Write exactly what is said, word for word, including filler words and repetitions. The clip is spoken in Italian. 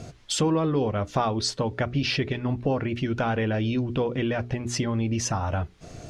Solo allora Fausto capisce che non può rifiutare l'aiuto e le attenzioni di Sara.